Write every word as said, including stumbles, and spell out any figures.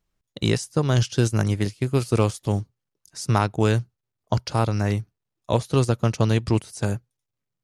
Jest to mężczyzna niewielkiego wzrostu, smagły, o czarnej, ostro zakończonej bródce.